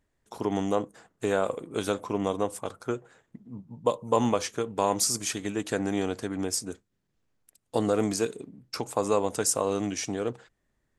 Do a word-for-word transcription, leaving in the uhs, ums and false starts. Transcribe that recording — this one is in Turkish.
kurumundan veya özel kurumlardan farkı ba- bambaşka, bağımsız bir şekilde kendini yönetebilmesidir. Onların bize çok fazla avantaj sağladığını düşünüyorum.